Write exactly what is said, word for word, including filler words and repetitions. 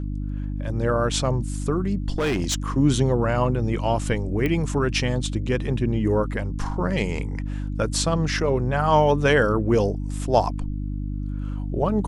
and there are some thirty plays cruising around in the offing waiting for a chance to get into New York and praying that some show now there will flop. One